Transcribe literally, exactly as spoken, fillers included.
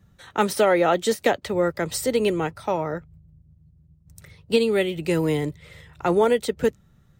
I'm sorry, y'all. I just got to work. I'm sitting in my car, getting ready to go in. I wanted to put